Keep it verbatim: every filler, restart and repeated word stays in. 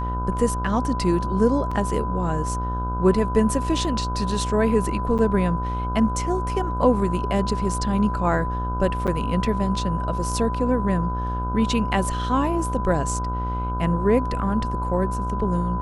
but this altitude, little as it was, would have been sufficient to destroy his equilibrium and tilt him over the edge of his tiny car, but for the intervention of a circular rim reaching as high as the breast and rigged onto the cords of the balloon